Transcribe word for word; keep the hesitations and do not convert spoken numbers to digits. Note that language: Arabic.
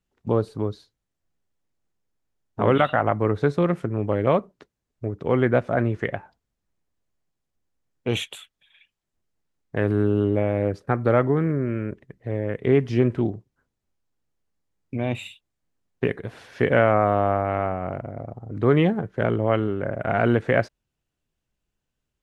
بص بص، هقول لك على بروسيسور في الموبايلات وتقول لي ده في انهي فئة. قشطة. السناب دراجون تمانية جين اتنين. ماشي. فئة فئة دنيا، الفئة اللي هو الأقل فئة.